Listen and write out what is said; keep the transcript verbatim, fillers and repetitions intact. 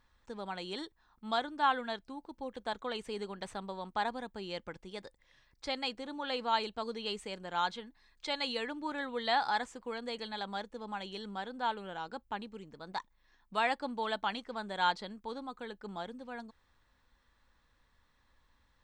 மருத்துவமனையில் மருந்தாளுநர் தூக்கு போட்டு தற்கொலை செய்து கொண்ட சம்பவம் பரபரப்பை ஏற்படுத்தியது. சென்னை திருமுல்லைவாயில் பகுதியைச் சேர்ந்த ராஜன் சென்னை எழும்பூரில் உள்ள அரசு குழந்தைகள் நல மருத்துவமனையில் மருந்தாளுநராக பணிபுரிந்து வந்தார். வழக்கம் போல பணிக்கு வந்த ராஜன் பொதுமக்களுக்கு மருந்து வழங்கும்